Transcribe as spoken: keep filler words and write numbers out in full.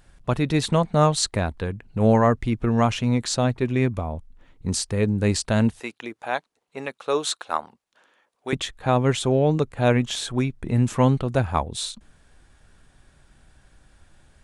But it is not now scattered, nor are people rushing excitedly about. Instead, they stand thickly packed in a close clump, which covers all the carriage sweep in front of the house.